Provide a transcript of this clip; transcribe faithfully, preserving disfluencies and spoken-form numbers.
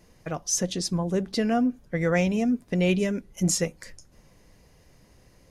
metals such as molybdenum or uranium, vanadium, and zinc.